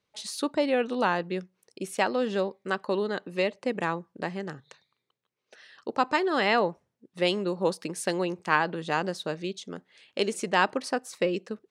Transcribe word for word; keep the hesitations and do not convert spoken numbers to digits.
superior do lábio e se alojou na coluna vertebral da Renata. O Papai Noel, vendo o rosto ensanguentado já da sua vítima, ele se dá por satisfeito